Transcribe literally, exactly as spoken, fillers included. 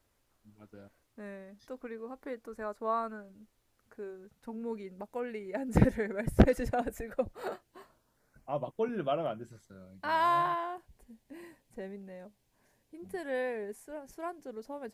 맞아요. 네. 또 그리고 하필 또 제가 좋아하는 그 종목인 막걸리 안주를 말씀해 주셔가지고. 아, 막걸리를 말하면 안 됐었어요. 이게. 아, 아, 재밌네요. 힌트를 술, 술안주로 처음에